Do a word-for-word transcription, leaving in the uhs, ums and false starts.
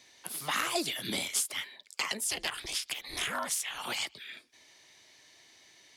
Weidemistern kannst du doch nicht genauso rappen.